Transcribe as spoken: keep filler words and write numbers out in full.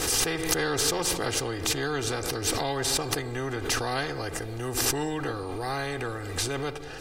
State Fair is so special each year is that there's always something new to try, like a new food or a ride or an exhibit